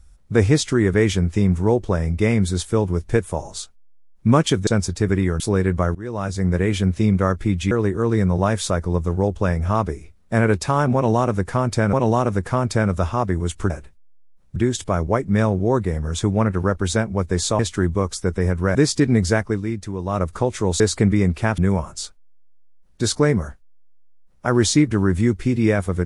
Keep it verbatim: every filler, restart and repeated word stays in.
The history of Asian-themed role-playing games is filled with pitfalls. Much of the sensitivity are insulated by realizing that Asian-themed R P G early early in the life cycle of the role-playing hobby, and at a time when a lot of the content when a lot of the content of the hobby was produced by white male wargamers who wanted to represent what they saw in history books that they had read. This didn't exactly lead to a lot of cultural. This can be in cap nuance. Disclaimer: I received a review P D F of it